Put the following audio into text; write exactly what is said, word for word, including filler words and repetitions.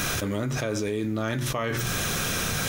has a nine five